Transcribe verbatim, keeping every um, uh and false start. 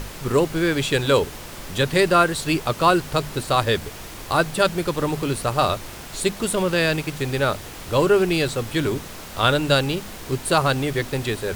Ropeway విషయంలో జథేదార్ శ్రీ అకాల్ తఖ్త్ సాహెబ్, ఆధ్యాత్మిక ప్రముఖులు సహా సిక్కు సముదాయానికి చెందిన గౌరవనీయ సభ్యులు ఆనందాన్ని, ఉత్సాహాన్ని వ్యక్తం చేశారు.